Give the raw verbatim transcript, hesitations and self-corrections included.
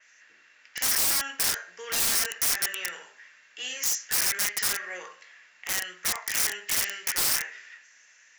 Tecumseh Boulevard Avenue, East Perimeter Road, and Brockhampton Drive.